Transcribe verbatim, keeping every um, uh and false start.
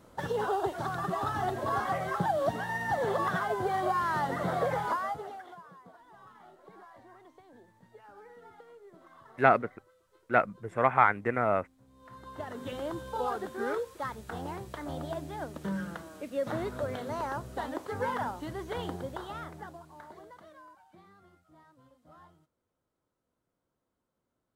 لا بس لا بصراحة عندنا Got a game for the crew? Got a singer or maybe a zoo? If you're Booth or you're Lil, send us the riddle. To the Z, to the M.